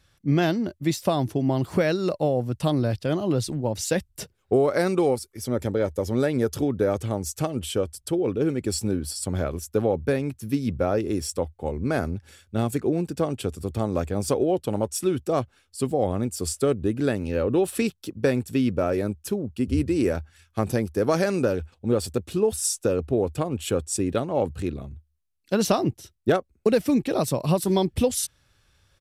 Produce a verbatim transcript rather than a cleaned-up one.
Men visst fan får man skäll av tandläkaren alldeles oavsett. Och ändå, som jag kan berätta, som länge trodde att hans tandkött tålde hur mycket snus som helst. Det var Bengt Wiberg i Stockholm. Men när han fick ont i tandköttet och tandläkaren sa åt honom att sluta, så var han inte så stöddig längre. Och då fick Bengt Wiberg en tokig idé. Han tänkte, vad händer om jag sätter plåster på tandköttsidan av prillan? Är det sant? Ja. Och det funkar alltså? Alltså man plåster...